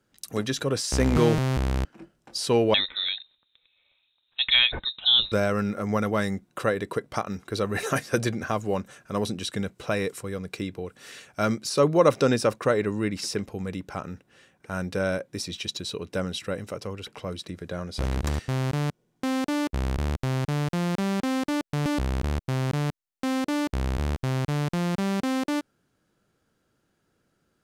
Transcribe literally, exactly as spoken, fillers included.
We've just got a single saw there and, and went away and created a quick pattern because I realised I didn't have one and I wasn't just going to play it for you on the keyboard. Um, so what I've done is I've created a really simple MIDI pattern, and uh, this is just to sort of demonstrate. In fact, I'll just close Diva down a second.